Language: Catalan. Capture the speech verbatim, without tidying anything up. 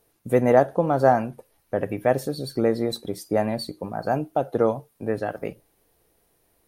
Venerat com a sant per diverses esglésies cristianes i com a sant patró de Jardí.